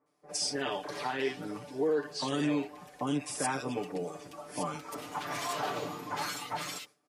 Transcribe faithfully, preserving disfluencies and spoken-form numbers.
No, I worked... Un, unfathomable fun.